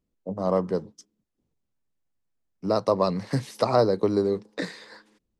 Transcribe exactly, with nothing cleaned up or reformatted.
يا نهار ابيض. لا طبعا استحالة كل دول.